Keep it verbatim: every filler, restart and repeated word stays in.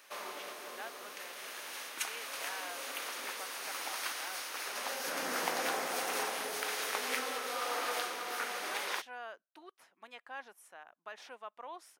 да, тоже идея для подкастов, да. Знаешь, тут, мне кажется, большой вопрос